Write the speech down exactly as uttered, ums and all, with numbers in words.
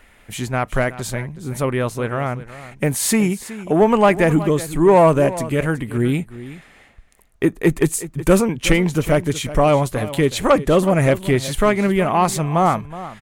if she's not practicing, then somebody else later on. And C, a woman like that who goes through all that to get her degree, it it it's, it doesn't change the fact that she probably wants to have kids. She probably does want to have kids. She's probably going to be an awesome mom.